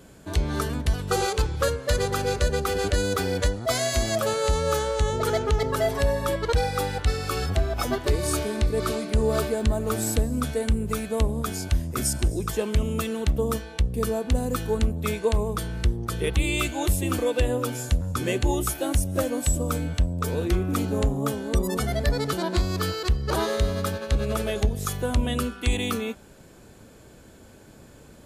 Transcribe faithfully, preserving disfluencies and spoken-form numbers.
Antes que entre tú y yo haya malos entendidos, escúchame un minuto, quiero hablar contigo. Te digo sin rodeos, me gustas pero soy prohibido. No me gusta mentir y ni